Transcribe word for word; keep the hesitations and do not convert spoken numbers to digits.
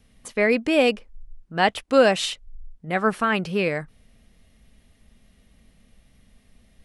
It's very big, much bush, never find here.